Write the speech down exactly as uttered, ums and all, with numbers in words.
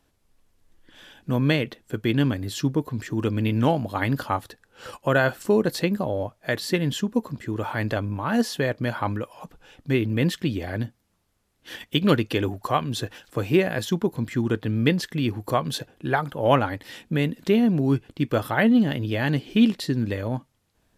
Normalt forbinder man en supercomputer med en enorm regnekraft, og der er få, der tænker over, at selv en supercomputer har endda meget svært med at hamle op med en menneskelig hjerne. Ikke når det gælder hukommelse, for her er supercomputer den menneskelige hukommelse langt overlegen, men derimod de beregninger, en hjerne hele tiden laver.